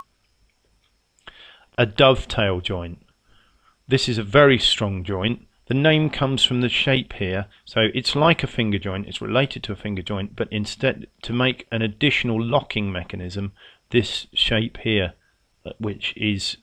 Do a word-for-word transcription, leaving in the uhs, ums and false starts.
A dovetail joint. This is a very strong joint. The name comes from the shape here, so it's like a finger joint, it's related to a finger joint, but instead, to make an additional locking mechanism, this shape here, which is